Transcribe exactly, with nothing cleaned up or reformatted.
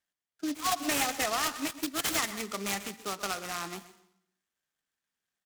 คือชอบแมว แต่ว่าไม่คิดว่าอยากอยู่กับแมวติดตัวตลอดเวลาไหม?